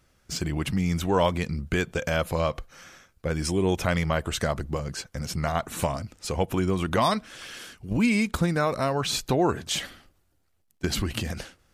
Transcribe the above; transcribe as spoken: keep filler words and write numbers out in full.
city, which means we're all getting bit the F up by these little tiny microscopic bugs, and it's not fun. So hopefully those are gone. We cleaned out our storage this weekend.